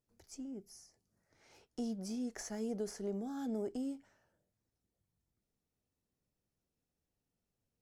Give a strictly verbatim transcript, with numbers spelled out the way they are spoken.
птиц. Иди к Саиду Сулейману и...